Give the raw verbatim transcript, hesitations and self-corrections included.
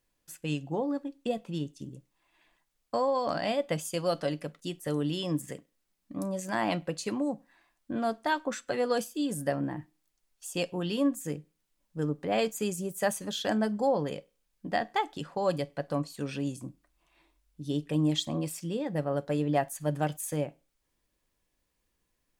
свои головы и ответили: «О, это всего только птица у линзы. Не знаем почему, но так уж повелось издавна. Все у линзы вылупляются из яйца совершенно голые, да так и ходят потом всю жизнь. Ей, конечно, не следовало появляться во дворце».